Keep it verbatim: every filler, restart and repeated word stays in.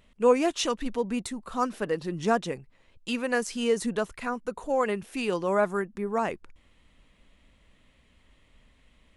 Nor yet shall people be too confident in judging, even as he is who doth count the corn in field or ever it be ripe.